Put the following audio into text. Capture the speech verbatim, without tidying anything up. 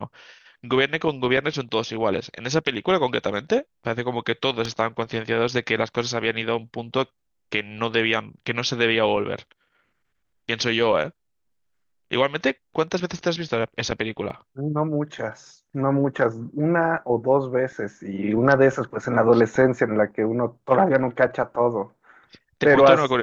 Gobierne con gobierne son todos iguales. En esa película, concretamente, parece como que todos estaban concienciados de que las cosas habían ido a un punto que no debían, que no se debía volver. Pienso yo, ¿eh? Igualmente, ¿cuántas veces te has visto esa película? No muchas, no muchas, una o dos veces, y una de esas pues en la adolescencia en la que uno todavía no cacha todo. Te Pero cuento una, as- curi-